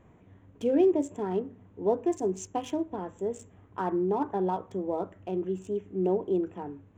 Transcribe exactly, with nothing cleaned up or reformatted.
During this time, workers on special passes are not allowed to work and receive no income.